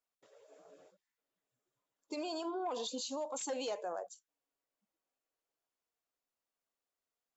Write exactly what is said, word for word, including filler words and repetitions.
Ты мне не можешь ничего посоветовать.